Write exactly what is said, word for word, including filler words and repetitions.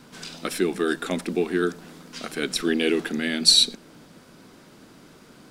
I feel very comfortable here. I've had three NATO commands.